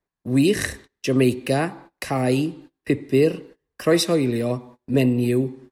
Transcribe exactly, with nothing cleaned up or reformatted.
wych, Jamaica, cai, pupur, croeshoelio, menyw,